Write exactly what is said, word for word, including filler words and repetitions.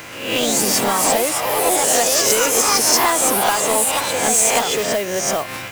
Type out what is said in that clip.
tomatoes. What it's best to do is to tear some basil and scatter it over the top.